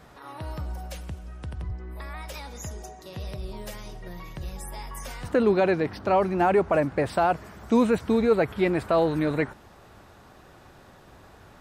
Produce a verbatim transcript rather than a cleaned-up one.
Este lugar es extraordinario para empezar tus estudios aquí en Estados Unidos.